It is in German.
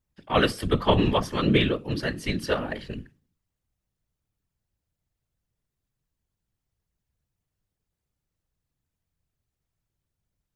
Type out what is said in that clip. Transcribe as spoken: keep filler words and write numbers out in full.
alles zu bekommen, was man will, um sein Ziel zu erreichen.